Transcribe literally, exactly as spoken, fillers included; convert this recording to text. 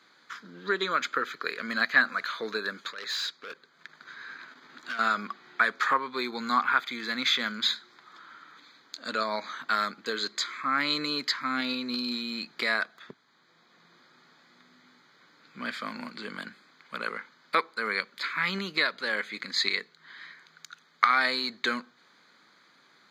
pretty much perfectly. I mean, I can't like hold it in place, but um, I probably will not have to use any shims at all. Um, there's a tiny, tiny gap. My phone won't zoom in. Whatever. Oh, there we go. Tiny gap there if you can see it. I don't